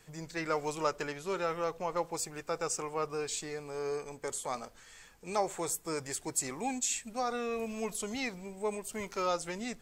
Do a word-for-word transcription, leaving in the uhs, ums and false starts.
dintre ei l-au văzut la televizor, iar acum aveau posibilitatea să-l vadă și în, în persoană. N-au fost discuții lungi, doar mulțumiri, vă mulțumim că ați venit.